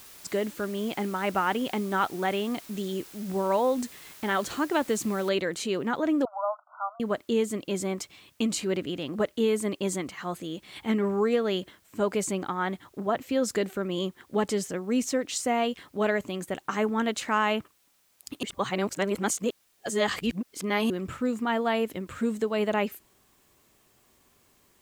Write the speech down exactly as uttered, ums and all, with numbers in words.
good for me and my body, and not letting the world, and I'll talk about this more later too, not letting the world tell me what is and isn't intuitive eating, what is and isn't healthy, and really focusing on what feels good for me, what does the research say, what are things that I want to try, to improve my life, improve the way that I